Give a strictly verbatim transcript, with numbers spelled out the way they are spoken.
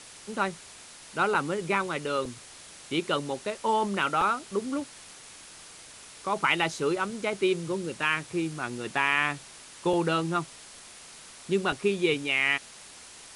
thôi. Đó là mới ra ngoài đường. Chỉ cần một cái ôm nào đó đúng lúc. Có phải là sưởi ấm trái tim của người ta khi mà người ta cô đơn không? Nhưng mà khi về nhà